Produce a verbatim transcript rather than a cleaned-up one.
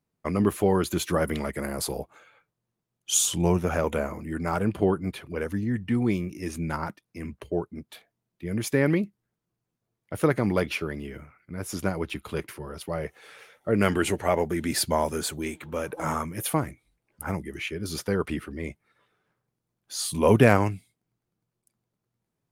Now, number four is this driving like an asshole. Slow the hell down. You're not important. Whatever you're doing is not important. Do you understand me? I feel like I'm lecturing you, and this is not what you clicked for. That's why our numbers will probably be small this week, but um, it's fine. I don't give a shit. This is therapy for me. Slow down.